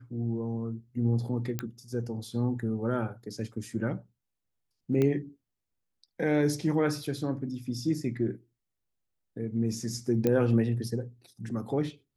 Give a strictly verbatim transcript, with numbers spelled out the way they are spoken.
ou en lui montrant quelques petites attentions, que voilà, qu'elle sache que je suis là. Mais euh, ce qui rend la situation un peu difficile, c'est que, euh, mais c'est c'est- d'ailleurs, j'imagine que c'est là qu'il faut que je m'accroche,